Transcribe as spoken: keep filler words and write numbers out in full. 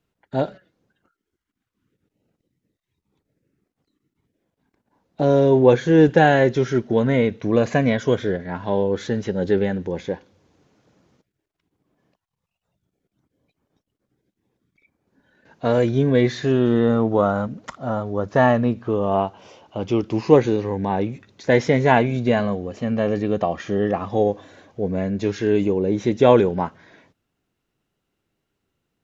呃呃，我是在就是国内读了三年硕士，然后申请的这边的博士。呃，因为是我呃我在那个呃就是读硕士的时候嘛，遇在线下遇见了我现在的这个导师，然后我们就是有了一些交流嘛。